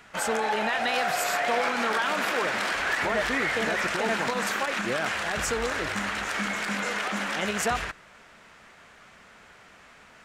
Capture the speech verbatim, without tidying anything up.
Absolutely, and that may have stolen the round for him. Might be. In, That's a, a, in a close fight. Yeah. Absolutely. And he's up